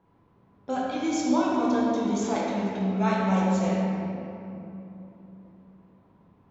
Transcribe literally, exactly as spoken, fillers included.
But it is more important to decide with the right mindset.